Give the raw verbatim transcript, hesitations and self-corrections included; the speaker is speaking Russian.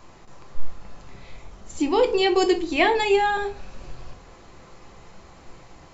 Сегодня буду пьяная.